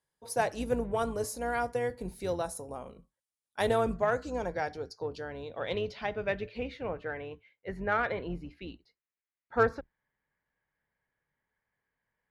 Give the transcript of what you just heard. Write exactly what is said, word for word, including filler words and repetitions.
hopes that even one listener out there can feel less alone. I know embarking on a graduate school journey or any type of educational journey is not an easy feat. Personally,